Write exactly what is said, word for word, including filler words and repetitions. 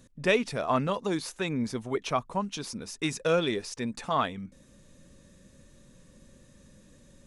Data are not those things of which our consciousness is earliest in time.